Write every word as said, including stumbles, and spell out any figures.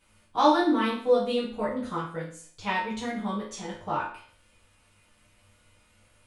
All unmindful of the important conference, Tad returned home at ten o'clock.